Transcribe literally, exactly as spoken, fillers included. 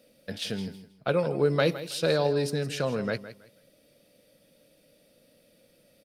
mention. I don't know. We might say all these names, Sean. We might.